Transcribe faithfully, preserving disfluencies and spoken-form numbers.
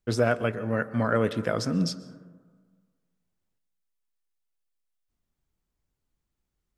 Was that like more early two thousands?